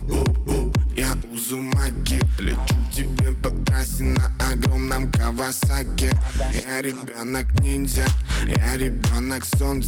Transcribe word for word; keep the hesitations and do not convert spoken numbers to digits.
Я Узумаки, лечу тебе по трассе на огромном Кавасаки. Я ребенок ниндзя, я ребенок солнца.